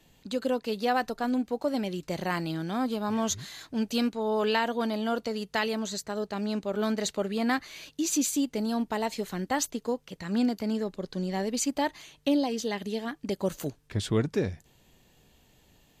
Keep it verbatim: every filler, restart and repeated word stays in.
Yo creo que ya va tocando un poco de Mediterráneo, ¿no? Llevamos uh-huh. un tiempo largo en el norte de Italia, hemos estado también por Londres, por Viena, y Sisi tenía un palacio fantástico que también he tenido oportunidad de visitar en la isla griega de Corfú. ¡Qué suerte!